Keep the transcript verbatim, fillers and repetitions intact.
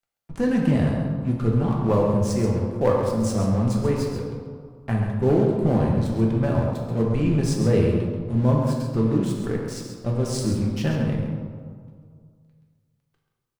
Then again, you could not well conceal a corpse in someone's waistcoat, and gold coins would melt or be mislaid amongst the loose bricks of a sooty chimney.